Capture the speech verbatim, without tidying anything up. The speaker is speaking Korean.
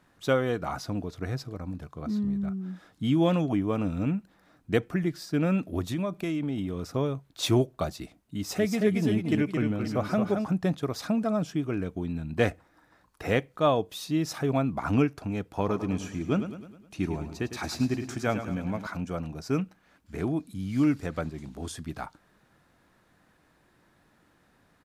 입사에 나선 것으로 해석을 하면 될 것 같습니다. 음. 이원우 의원은 넷플릭스는 오징어 게임에 이어서 지옥까지 이 세계적인, 세계적인 인기를, 인기를 끌면서, 끌면서 한국 콘텐츠로 상당한 수익을 내고 있는데 대가 없이 사용한 망을 통해 벌어들인 수익은 뒤로 한 채 자신들이 투자한 금액만 강조하는 것은 매우 이율배반적인 모습이다.